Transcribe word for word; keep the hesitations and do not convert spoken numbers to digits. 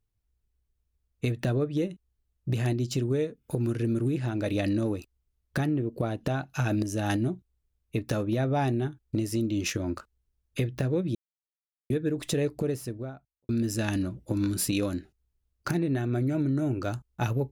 Ebitabo bye bihandikirwe omu rurimi rw'ihanga rya Norway kandi nibikwata aha mizaano, ebitabo by'abaana n'ezindi nshonga. Ebitabo bye nibyo birikukira kukoresibwa omu mizaano omu nsi yoona kandi namanywa munonga ahabw'okuba